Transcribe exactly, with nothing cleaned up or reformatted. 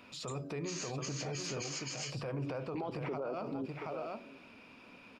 الصلاة التاني انت ممكن تحس ممكن تتعمل تلاتة وتلاتين حلقة تلاتين حلقة